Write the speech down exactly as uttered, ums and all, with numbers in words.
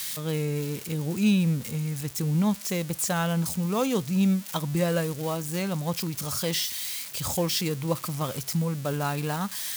אירועים ותאונות בצה"ל. אנחנו לא יודעים הרבה על האירוע הזה, למרות שהוא התרחש ככל שידוע כבר אתמול בלילה.